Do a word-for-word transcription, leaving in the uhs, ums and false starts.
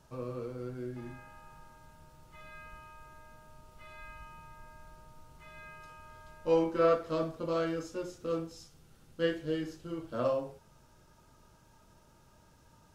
O God, come to my assistance, make haste to help.